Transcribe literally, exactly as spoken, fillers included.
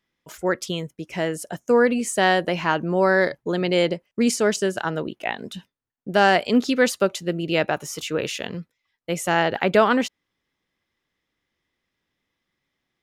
fourteenth because authorities said they had more limited resources on the weekend. The innkeeper spoke to the media about the situation. They said, "I don't understand